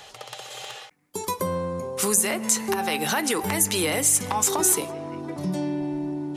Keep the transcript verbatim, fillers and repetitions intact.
Vous êtes avec Radio S B S en français.